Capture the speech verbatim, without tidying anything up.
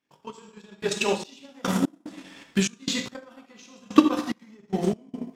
Je pose une deuxième question. Si je viens vers vous, puis je vous dis, j'ai préparé quelque chose de tout particulier pour vous,